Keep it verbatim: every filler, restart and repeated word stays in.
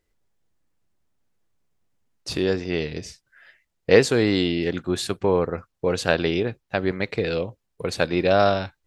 Sí, así es. Eso y el gusto por, por salir también me quedó, por salir a